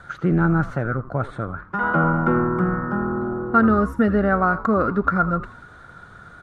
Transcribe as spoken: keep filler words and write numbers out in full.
Ština na severu Kosova. Ano, Smederevo, ako Dukavno.